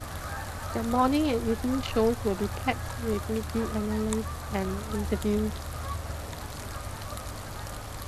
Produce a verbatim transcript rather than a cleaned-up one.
The morning and evening shows will be packed with meaty analyses and interviews.